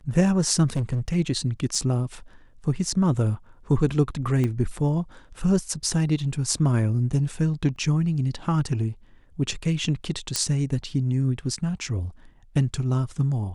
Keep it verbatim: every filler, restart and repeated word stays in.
There was something contagious in Kit's laugh, for his mother, who had looked grave before, first subsided into a smile and then fell to joining in it heartily, which occasioned Kit to say that he knew it was natural, and to laugh the more.